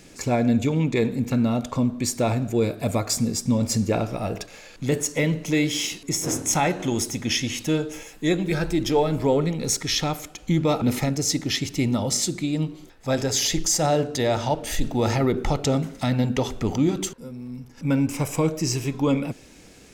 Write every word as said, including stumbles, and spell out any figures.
kleinen Jungen, der in ein Internat kommt, bis dahin, wo er erwachsen ist, neunzehn Jahre alt. Letztendlich ist es zeitlos, die Geschichte. Irgendwie hat die Joanne Rowling es geschafft, über eine Fantasy-Geschichte hinauszugehen, weil das Schicksal der Hauptfigur Harry Potter einen doch berührt. Man verfolgt diese Figur im